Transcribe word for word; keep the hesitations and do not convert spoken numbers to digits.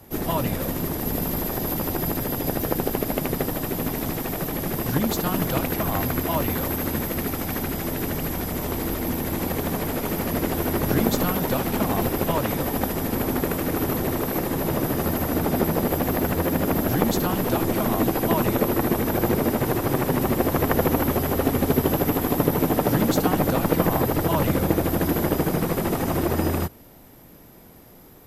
Audio. Dreamstime dot com audio. Dreamstime dot com audio. Dreamstime dot com audio. Dreamstime dot com audio.